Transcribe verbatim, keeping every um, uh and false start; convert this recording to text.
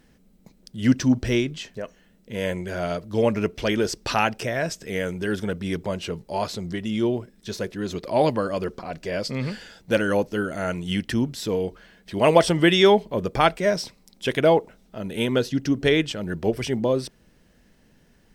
YouTube page. Yep. And uh, go onto the Playlist podcast, and there's going to be a bunch of awesome video, just like there is with all of our other podcasts mm-hmm. that are out there on YouTube. So if you want to watch some video of the podcast, check it out on the A M S YouTube page under Bow Fishing Buzz.